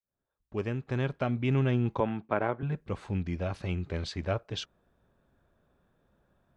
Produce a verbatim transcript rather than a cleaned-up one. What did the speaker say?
pueden tener también una incomparable profundidad e intensidad de su